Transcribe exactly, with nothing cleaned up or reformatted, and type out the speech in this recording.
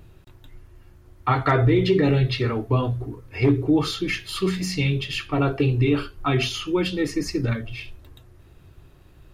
Acabei de garantir ao banco recursos suficientes para atender às suas necessidades.